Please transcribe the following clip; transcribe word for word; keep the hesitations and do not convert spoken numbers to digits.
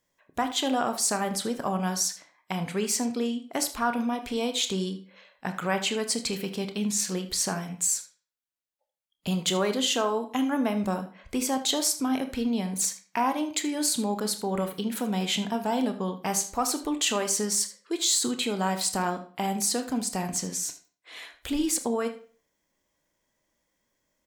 Bachelor of Science with Honours, and recently, as part of my PhD, a graduate certificate in sleep science. Enjoy the show, and remember, these are just my opinions, adding to your smorgasbord of information available as possible choices which suit your lifestyle and circumstances. Please always